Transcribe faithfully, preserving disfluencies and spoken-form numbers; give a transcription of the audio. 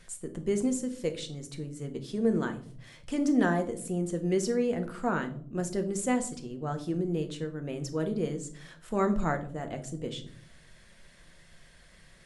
that the business of fiction is to exhibit human life, can deny that scenes of misery and crime must of necessity, while human nature remains what it is, form part of that exhibition.